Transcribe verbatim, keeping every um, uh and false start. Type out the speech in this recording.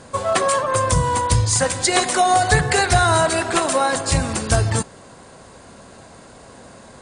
सच्चे को